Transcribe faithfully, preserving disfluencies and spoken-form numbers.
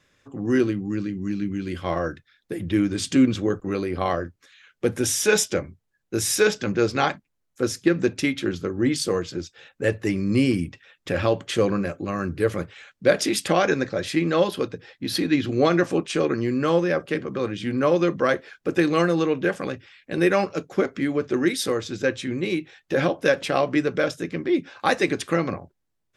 really, really, really, really hard. They do. The students work really hard. But the system, the system does not give the teachers the resources that they need to help children that learn differently. Betsy's taught in the class. She knows what the, you see these wonderful children, you know they have capabilities, you know they're bright, but they learn a little differently. And they don't equip you with the resources that you need to help that child be the best they can be. I think it's criminal.